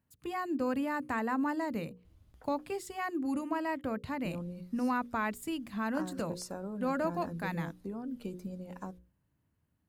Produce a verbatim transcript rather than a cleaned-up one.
ᱠᱮᱥᱯᱤᱭᱟᱱ ᱫᱚᱨᱭᱟ ᱛᱟᱞᱟᱢᱟᱞᱟ ᱨᱮ ᱠᱚᱠᱮᱥᱤᱭᱟᱱ ᱵᱩᱨᱩᱢᱟᱞᱟ ᱴᱚᱴᱷᱟ ᱨᱮ ᱱᱚᱣᱟ ᱯᱟᱹᱨᱥᱤ ᱜᱷᱟᱨᱚᱸᱡᱽ ᱫᱚ ᱨᱚᱲᱚᱜᱚᱜ ᱠᱟᱱᱟ ᱾